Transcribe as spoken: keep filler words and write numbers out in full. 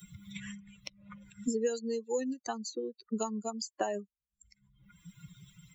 Звездные войны танцуют гангам стайл.